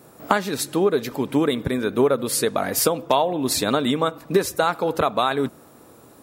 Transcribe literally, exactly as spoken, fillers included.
A gestora de cultura empreendedora do Sebrae São Paulo, Luciana Lima, destaca o trabalho